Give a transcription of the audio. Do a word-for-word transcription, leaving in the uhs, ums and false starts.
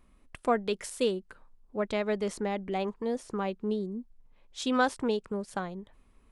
For Dick's sake, whatever this mad blankness might mean, she must make no sign.